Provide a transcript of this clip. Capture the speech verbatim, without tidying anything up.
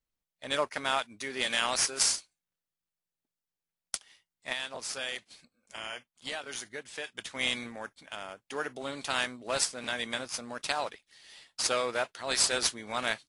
and it'll come out and do the analysis, and it'll say, uh, yeah, there's a good fit between more uh, door to balloon time less than ninety minutes and mortality. So that probably says we want to